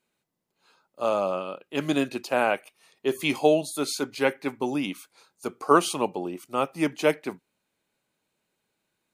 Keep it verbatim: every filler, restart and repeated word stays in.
uh, imminent attack if he holds the subjective belief, the personal belief, not the objective.